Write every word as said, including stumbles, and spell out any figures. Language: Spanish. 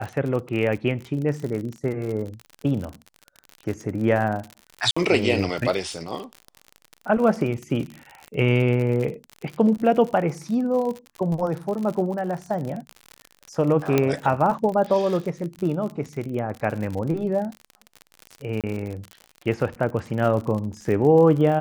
hacer lo que aquí en Chile se le dice pino, que sería... Es un relleno, eh, me parece, ¿no? Algo así, sí. Eh, es como un plato parecido, como de forma como una lasaña, solo que ah, abajo va todo lo que es el pino, que sería carne molida, eh, y eso está cocinado con cebolla,